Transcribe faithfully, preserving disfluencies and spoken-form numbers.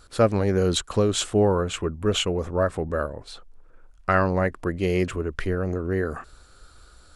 Suddenly those close forests would bristle with rifle barrels. Iron-like brigades would appear in the rear.